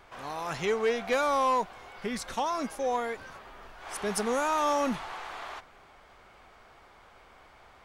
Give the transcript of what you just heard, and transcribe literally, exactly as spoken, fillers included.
Oh, here we go. He's calling for it. Spins him around.